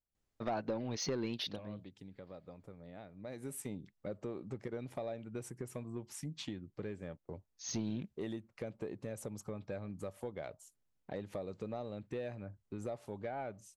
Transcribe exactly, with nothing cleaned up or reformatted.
Cavadão, excelente Não, também. biquíni cavadão também. Ah, mas assim, eu tô, tô querendo falar ainda dessa questão do duplo sentido, por exemplo. Sim. Ele canta, tem essa música Lanterna dos Afogados. Aí ele fala, eu tô na lanterna dos afogados,